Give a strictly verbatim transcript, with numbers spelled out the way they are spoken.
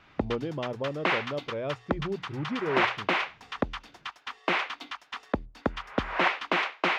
મને મારવાના તેમના પ્રયાસથી હું ધ્રુજી રહ્યો છું.